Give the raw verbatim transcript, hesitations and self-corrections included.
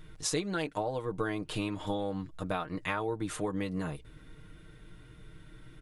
The same night, Oliver Brand came home about an hour before midnight.